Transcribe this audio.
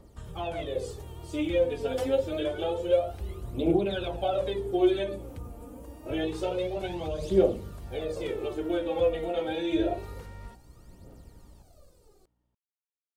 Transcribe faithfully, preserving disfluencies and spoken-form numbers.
hábiles siguientes a la activación de la cláusula, ninguna de las partes pueden realizar ninguna innovación, es decir, no se puede tomar ninguna medida